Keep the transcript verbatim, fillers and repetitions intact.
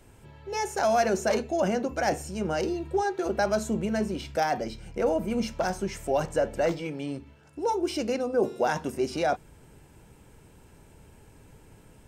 Nessa hora eu saí correndo pra cima e enquanto eu tava subindo as escadas, eu ouvi uns passos fortes atrás de mim. Logo cheguei no meu quarto, fechei a